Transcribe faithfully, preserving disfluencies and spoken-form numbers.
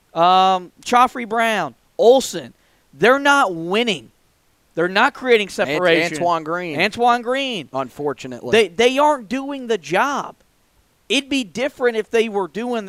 um, Joffrey Brown, Olsen. They're not winning. They're not creating separation. Antoine Green. Antoine Green. Unfortunately. They, they aren't doing the job. It'd be different if they were doing